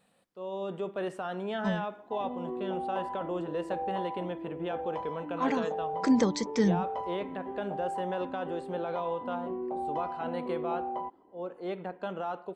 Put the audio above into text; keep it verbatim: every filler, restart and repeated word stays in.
तो जो परेशानियां हैं आपको, आप उनके अनुसार इसका डोज ले सकते हैं, लेकिन मैं फिर भी आपको रिकमेंड करना चाहता हूँ कि आप एक ढक्कन दस एम एल का जो इसमें लगा होता है सुबह खाने के बाद, और एक ढक्कन रात को